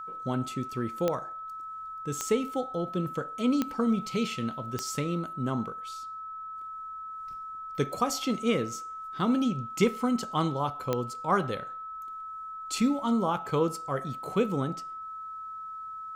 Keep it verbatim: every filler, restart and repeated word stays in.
one, two, three, four. The safe will open for any permutation of the same numbers. The question is, how many different unlock codes are there? Two unlock codes are equivalent